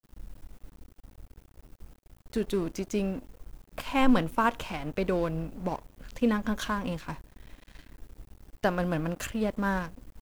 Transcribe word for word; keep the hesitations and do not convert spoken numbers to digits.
จู่ๆจริงๆแค่เหมือนฟาดแขนไปโดนเบาะที่นั่งข้างๆเองค่ะแต่มันเหมือนมันเครียดมาก